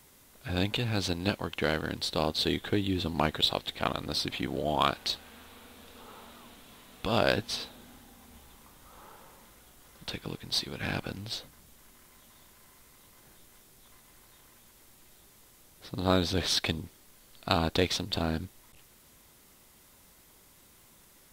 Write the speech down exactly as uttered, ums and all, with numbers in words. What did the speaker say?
I think it has a network driver installed, so you could use a Microsoft account on this if you want. But we'll take a look and see what happens. Sometimes this can uh, take some time.